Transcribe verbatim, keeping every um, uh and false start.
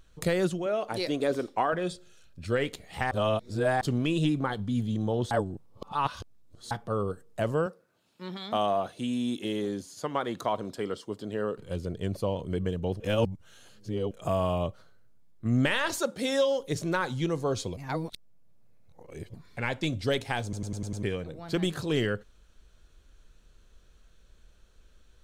okay as well. I yeah. think as an artist, Drake had uh, that. To me, he might be the most rapper ever. Mm-hmm. Uh, he is, somebody called him Taylor Swift in here as an insult, and they've been in both. Uh, mass appeal is not universal. Yeah. And I think Drake has mass appeal in it. To be clear,